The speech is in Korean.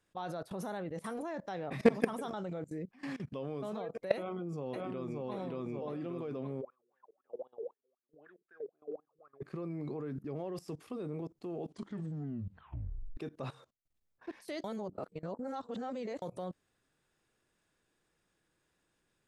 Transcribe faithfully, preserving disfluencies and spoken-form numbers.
맞아. 저 사람이 내 상사였다며. 하고 상상하는 거지. 너무 너는 어때? 하면서 이런 어. 이런 어, 이런 거에 너무 그런 거를 영화로서 풀어내는 것도 어떻게 보면 있겠다. 그치? 어느 것도 아니고. 하나, 하나미래 어떤